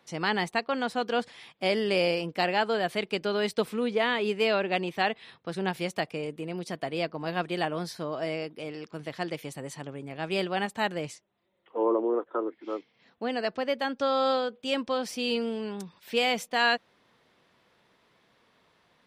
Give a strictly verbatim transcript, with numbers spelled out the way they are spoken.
semana. Está con nosotros el eh, encargado de hacer que todo esto fluya y de organizar pues una fiesta que tiene mucha tarea, como es Gabriel Alonso, eh, el concejal de Fiesta de Salobreña. Gabriel, buenas tardes. Hola, muy buenas tardes, ¿qué tal? Bueno, después de tanto tiempo sin fiestas,